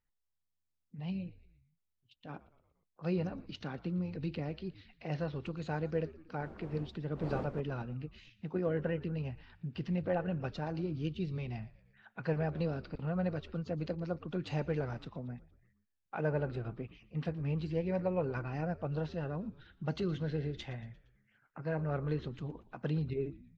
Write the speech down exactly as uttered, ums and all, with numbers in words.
नहीं, स्टा वही है ना, स्टार्टिंग में अभी क्या है कि ऐसा सोचो कि सारे पेड़ काट के फिर उसकी जगह पे ज्यादा पेड़ लगा देंगे, ये कोई ऑल्टरनेटिव नहीं है. कितने पेड़ आपने बचा लिए, ये चीज मेन है. अगर मैं अपनी बात करूँ ना, मैंने बचपन से अभी तक मतलब टोटल छह पेड़ लगा चुका हूँ मैं, अलग अलग जगह पे. इनफैक्ट मेन चीज ये है कि मतलब लगाया मैं पंद्रह से ज्यादा हूँ, बचे उसमें से सिर्फ छह है. अगर आप नॉर्मली सोचो अपनी